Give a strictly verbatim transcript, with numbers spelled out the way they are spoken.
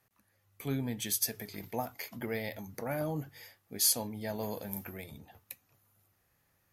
Plumage is typically black, grey and brown, with some yellow and green.